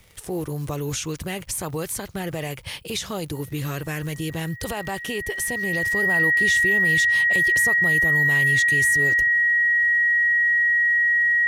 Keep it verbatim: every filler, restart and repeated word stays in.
Fórum valósult meg Szabolcs-Szatmár-Bereg és Hajdú-Bihar vármegyében. Továbbá két szemléletformáló kisfilm és egy szakmai tanulmány is készült.